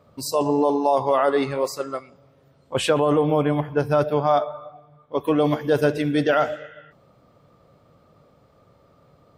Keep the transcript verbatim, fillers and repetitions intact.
صلى الله عليه وسلم وشر الأمور محدثاتها وكل محدثة بدعة